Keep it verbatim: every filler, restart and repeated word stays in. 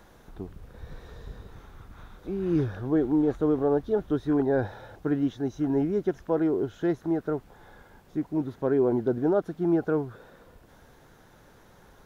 Тут. И вы, место выбрано тем, что сегодня приличный сильный ветер с порыв шесть метров в секунду, с порывами до двенадцати метров.